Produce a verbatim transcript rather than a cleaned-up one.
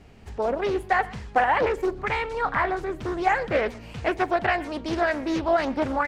porristas para darle su premio a los estudiantes. Esto fue transmitido en vivo en Good Morning